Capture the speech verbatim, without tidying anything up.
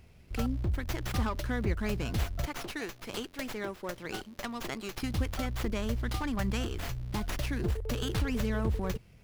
For tips to help curb your cravings, text TRUTH to eight three zero four three and we'll send you two quit tips a day for twenty-one days. That's TRUTH to eight three zero four three.